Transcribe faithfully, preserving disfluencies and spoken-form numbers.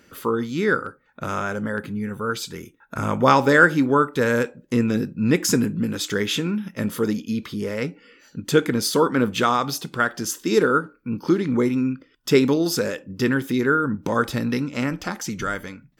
for a year uh, at American University. Uh, while there, he worked at in the Nixon administration and for the E P A, and took an assortment of jobs to practice theater, including waiting tables at dinner theater, bartending, and taxi driving.